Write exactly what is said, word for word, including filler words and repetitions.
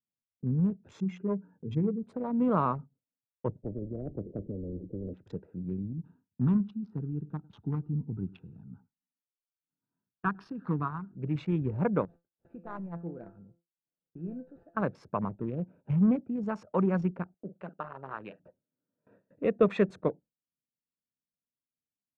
Mně přišlo, že je docela milá, odpověděla podstatně nejistou než před chvílí menší servírka s kulatým obličejem. Tak se chová, když je jí hrdo, chytá nějakou ránu. Jen co se ale vzpamatuje, hned ji zas od jazyka ukapává jed. Je to všecko